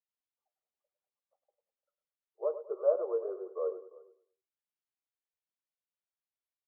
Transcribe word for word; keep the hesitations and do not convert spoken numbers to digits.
What's the matter with everybody?